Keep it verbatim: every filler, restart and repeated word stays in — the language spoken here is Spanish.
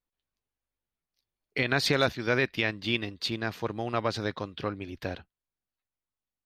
En Asia la ciudad de Tianjin en China formó una base de control militar.